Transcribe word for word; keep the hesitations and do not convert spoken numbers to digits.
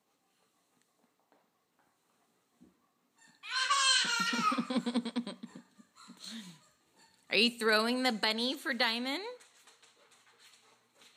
Are you throwing the bunny for Diamond?